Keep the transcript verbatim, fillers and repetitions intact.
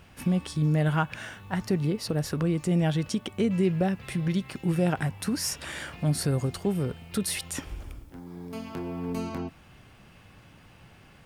mais qui mêlera atelier sur la sobriété énergétique et débat public ouvert à tous. On se retrouve tout de suite.